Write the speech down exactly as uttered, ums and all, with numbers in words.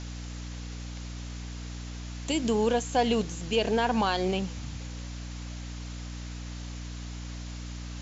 Ты дура, салют, сбер нормальный.